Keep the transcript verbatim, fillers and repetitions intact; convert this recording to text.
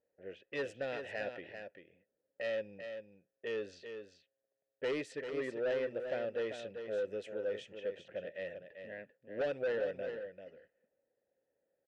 is not happy, happy, and and is is basically laying the foundation for this relationship is going to end, one way or another.